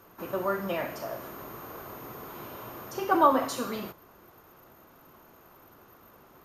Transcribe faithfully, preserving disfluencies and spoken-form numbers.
the word narrative. Take a moment to read